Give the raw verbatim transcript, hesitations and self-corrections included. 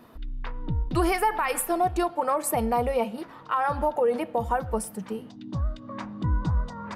দুহেজাৰ বাইছ চনত তেওঁ পুনৰ চেন্নাইলৈ আহি আৰম্ভ কৰিলে পঢ়াৰ প্ৰস্তুতি।